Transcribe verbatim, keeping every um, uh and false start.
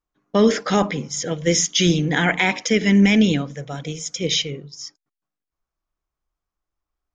Both copies of this gene are active in many of the body's tissues.